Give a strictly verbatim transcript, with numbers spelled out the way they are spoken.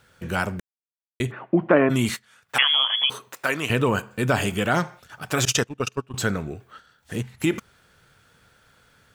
Gardner, utajených tajných headov Eda Hegera a teraz ešte túto štvrtú cenovú. Hej.